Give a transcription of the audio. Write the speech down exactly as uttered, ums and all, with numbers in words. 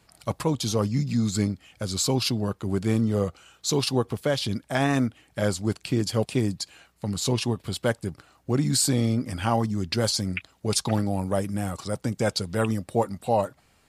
approaches are you using as a social worker within your social work profession and as with kids, help kids from a social work perspective? What are you seeing and how are you addressing what's going on right now? Because I think that's a very important part